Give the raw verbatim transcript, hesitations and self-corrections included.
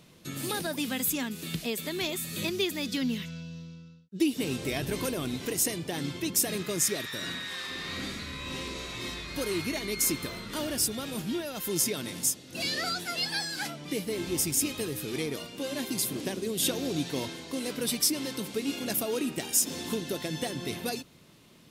Modo diversión, este mes en Disney Junior. Disney y Teatro Colón presentan Pixar en concierto. Por el gran éxito, ahora sumamos nuevas funciones. Desde el diecisiete de febrero podrás disfrutar de un show único con la proyección de tus películas favoritas, junto a cantantes, bailarines.